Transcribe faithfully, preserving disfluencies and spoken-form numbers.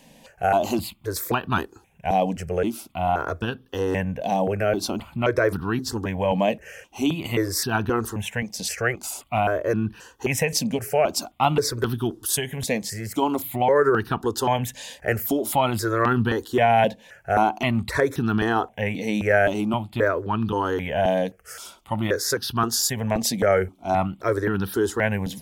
uh, his, his flatmate, uh, would you believe, uh, a bit. And uh, we know so know David reasonably well, mate. He has uh, gone from strength to strength, uh, and he's had some good fights under some difficult circumstances. He's gone to Florida a couple of times and fought fighters in their own backyard uh, and taken them out. He he, uh, he knocked out one guy uh, probably six months, seven months ago um, over there in the first round. He was